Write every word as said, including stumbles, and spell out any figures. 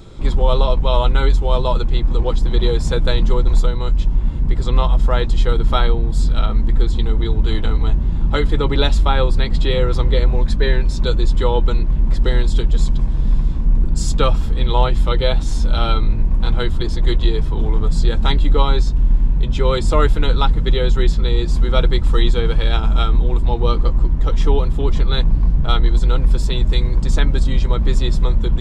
It's why a lot of, well, I know it's why a lot of the people that watch the videos said they enjoy them so much, because I'm not afraid to show the fails, um, because, you know, we all do, don't we? Hopefully there'll be less fails next year as I'm getting more experienced at this job and experienced at just stuff in life, I guess, um, and hopefully it's a good year for all of us. So yeah, thank you guys, enjoy. Sorry for no lack of videos recently. It's, we've had a big freeze over here. Um, all of my work got cut short, unfortunately. Um, it was an unforeseen thing. December's usually my busiest month of the